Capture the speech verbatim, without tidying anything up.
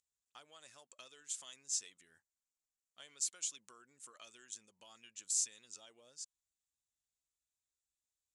I want to help others find the Savior. I am especially burdened for others in the bondage of sin as I was.